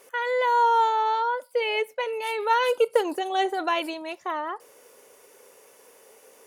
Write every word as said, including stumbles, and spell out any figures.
ฮัลโหลซิสเป็นไงบ้างคิดถึงจังเลยสบายดีไหมคะ